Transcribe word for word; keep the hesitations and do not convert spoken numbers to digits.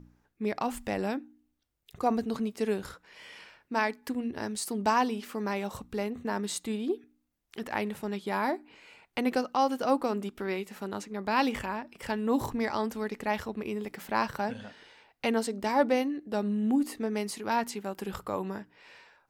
meer afbellen, kwam het nog niet terug. Maar toen um, stond Bali voor mij al gepland na mijn studie, het einde van het jaar. En ik had altijd ook al een dieper weten van, als ik naar Bali ga, ik ga nog meer antwoorden krijgen op mijn innerlijke vragen. Ja. En als ik daar ben, dan moet mijn menstruatie wel terugkomen.